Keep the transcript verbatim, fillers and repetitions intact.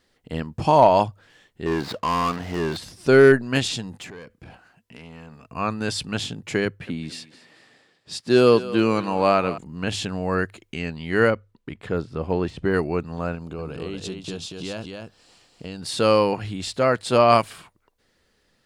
And Paul is on his third mission trip. And on this mission trip, he's still doing a lot of mission work in Europe because the Holy Spirit wouldn't let him go to Asia just yet. And so he starts off